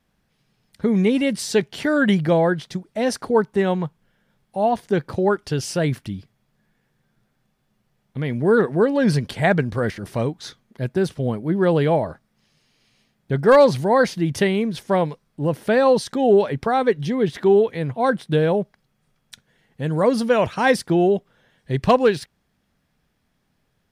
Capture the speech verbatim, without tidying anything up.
who needed security guards to escort them off the court to safety. I mean, we're we're losing cabin pressure, folks. At this point, we really are. The girls' varsity teams from LaFell School, a private Jewish school in Hartsdale, and Roosevelt High School, a public